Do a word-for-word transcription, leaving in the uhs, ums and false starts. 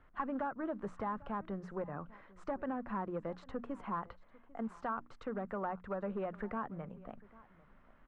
Having got rid of the staff captain's widow, Stepan Arkadyevitch took his hat and stopped to recollect whether he had forgotten anything.